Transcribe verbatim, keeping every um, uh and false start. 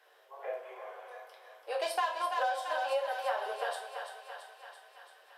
યોગેશભાઈ, આપનો પ્રશ્ન ક્લિયર નથી આવ્યો. પ્રશ્ન